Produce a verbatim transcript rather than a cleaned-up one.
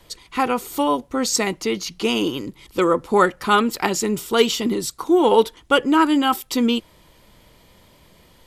had a full percentage gain. The report comes as inflation has cooled, but not enough to meet